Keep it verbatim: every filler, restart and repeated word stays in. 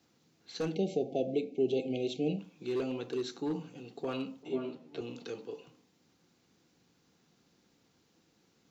Centre for Public Project Management, Geylang Methodist School, and Kwan Im Tng Temple.